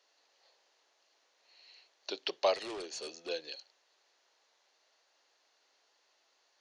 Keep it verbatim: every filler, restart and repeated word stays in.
ты тупорылое создание